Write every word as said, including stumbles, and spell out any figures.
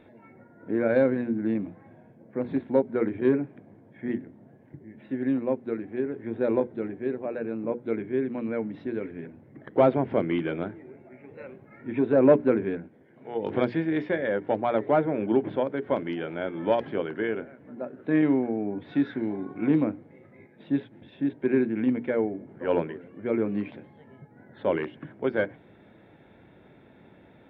Irael de Lima, Francisco Lopes de Oliveira, filho, Severino Lopes de Oliveira, José Lopes de Oliveira, Valeriano Lopes de Oliveira e Manuel Messias de Oliveira. É quase uma família, não é? E José Lopes de Oliveira. Ô, Francisco, isso é formado quase um grupo só de família, né? Lopes de Oliveira. Tem o Cício Lima, Cício, Cício Pereira de Lima, que é o violonista. violonista. Solista. Pois é.